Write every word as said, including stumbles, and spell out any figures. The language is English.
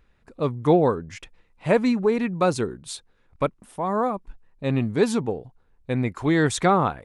of gorged, heavy-weighted buzzards, but far up and invisible in the queer sky.